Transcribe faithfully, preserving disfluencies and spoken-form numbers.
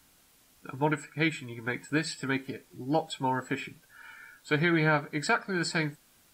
a modification you can make to this to make it lots more efficient. So here we have exactly the same